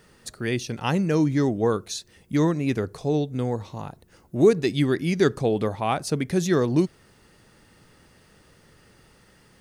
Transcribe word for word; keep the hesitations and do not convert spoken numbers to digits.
creation, I know your works. You're neither cold nor hot. Would that you were either cold or hot, so because you're a lukewarm,